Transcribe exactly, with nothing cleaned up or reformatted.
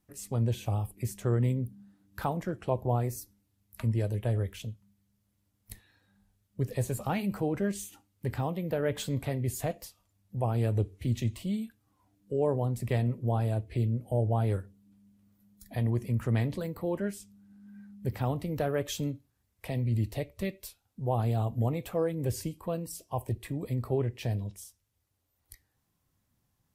when the shaft is turning counterclockwise in the other direction. With S S I encoders, the counting direction can be set via the P G T or once again via pin or wire. And with incremental encoders, the counting direction can be detected via monitoring the sequence of the two encoder channels.